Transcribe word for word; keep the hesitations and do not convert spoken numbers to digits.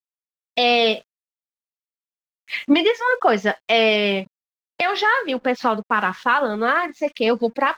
É, me diz uma coisa, é, eu já vi o pessoal do Pará falando, ah, não sei o que, eu vou pra